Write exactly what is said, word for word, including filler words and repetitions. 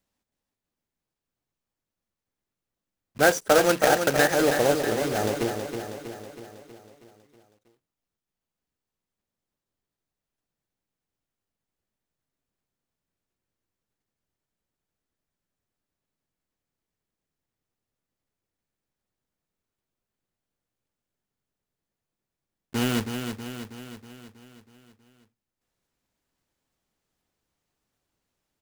بس طالما انت عارفه انها حلوه خلاص قولي على طول.